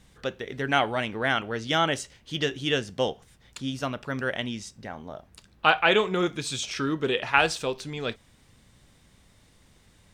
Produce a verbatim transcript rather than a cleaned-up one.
but they're not running around. Whereas Giannis, he does he does both. He's on the perimeter and he's down low. I, I don't know that this is true, but it has felt to me like